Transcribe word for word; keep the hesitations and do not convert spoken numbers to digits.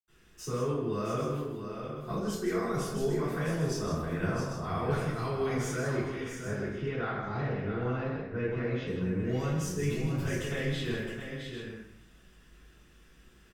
So, love, I'll just be honest, school's my family stuff, you know? I always, I always say, as a kid, I, I had one vacation, and one stinking vacation